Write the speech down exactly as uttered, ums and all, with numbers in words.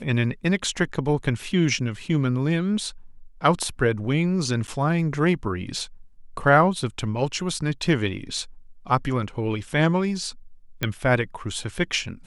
in an inextricable confusion of human limbs, outspread wings and flying draperies, crowds of tumultuous nativities, opulent holy families, emphatic crucifixion.